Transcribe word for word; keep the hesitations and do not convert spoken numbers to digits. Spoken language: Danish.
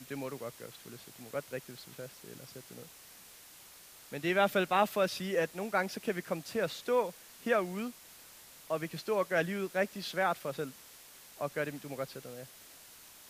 Det må du godt gøre, hvis du vil. Du må godt drikke det, hvis du vil fast eller sætte det ned. Men det er i hvert fald bare for at sige, at nogle gange så kan vi komme til at stå herude, og vi kan stå og gøre livet rigtig svært for os selv. Og gøre det, du må godt sætte dig ned.